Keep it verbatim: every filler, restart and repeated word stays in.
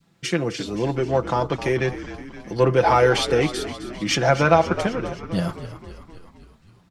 which is a little bit more complicated, a little bit higher stakes, you should have that opportunity. Yeah.